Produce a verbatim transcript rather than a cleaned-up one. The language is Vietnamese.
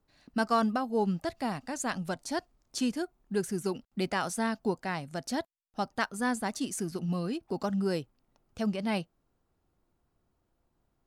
mà còn bao gồm tất cả các dạng vật chất, tri thức được sử dụng để tạo ra của cải vật chất hoặc tạo ra giá trị sử dụng mới của con người. Theo nghĩa này,